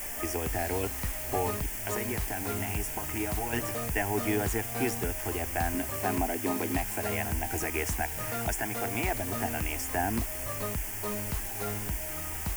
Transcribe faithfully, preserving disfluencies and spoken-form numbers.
Zoltánról, hogy az egyértelmű, hogy nehéz paklia volt, de hogy ő azért küzdött, hogy ebben fennmaradjon, vagy megfeleljen ennek az egésznek. Aztán, mikor mélyebben utána néztem,